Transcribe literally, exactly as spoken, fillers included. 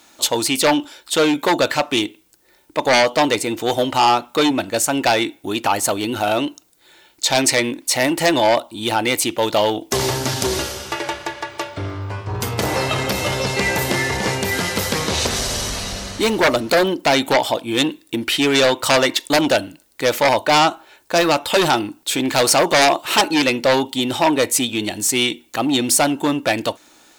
措施中最高嘅級別。不過當地政府恐怕居民嘅生計會大受影響。詳情請聽我以下呢一次報導。英國倫敦帝國學院 Imperial College London 嘅科學家計劃推行全球首個刻意令到健康嘅志願人士感染新冠病毒。